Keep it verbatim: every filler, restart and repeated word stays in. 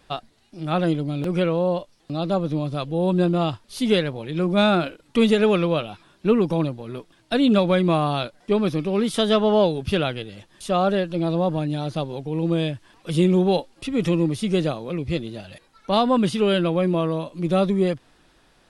ငါးတိုင်းလုပ်ငန်းလုပ်ခဲ့တော့ငါးသားပစုံအစားဘောများများရှိခဲ့တယ်ပေါ့လေလုပ်ငန်းတွင်ကျယ်လေးပေါ့လုပ်ရတာလုပ်လို့ကောင်းတယ်ပေါ့လို့အဲ့ဒီနောက်ပိုင်းမှာပြောမယ်ဆိုတော်လေးရှားရှားပါးပါးကိုဖြစ်လာခဲ့တယ်ရှားတဲ့တင်္ဂါသမားဘာညာအစားပေါ့အကုန်လုံးပဲအရင်လိုပေါ့ဖြစ်ဖြစ်ထုံထုံမရှိခဲ့ကြဘူးအဲ့လိုဖြစ်နေကြတယ်ဘာမှမရှိတော့တဲ့နောက်ပိုင်းမှာတော့မိသားစုရဲ့